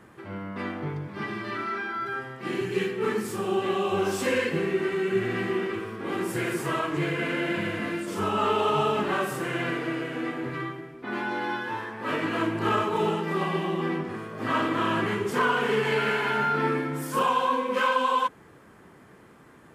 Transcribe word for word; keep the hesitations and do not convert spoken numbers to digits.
이 기쁜 소식을 온 세상에 전하세. 환난과 고통 당하는 자에게